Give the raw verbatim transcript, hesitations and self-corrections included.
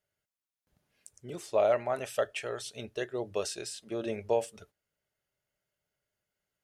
New Flyer manufactures integral buses, building both the